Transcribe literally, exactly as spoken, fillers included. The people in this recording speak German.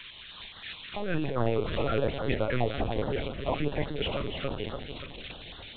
Alle Leute, alle Leute, alle Leute, alle Leute,